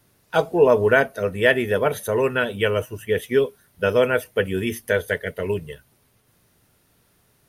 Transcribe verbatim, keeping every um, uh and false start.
Ha col·laborat al Diari de Barcelona i a l'Associació de Dones Periodistes de Catalunya.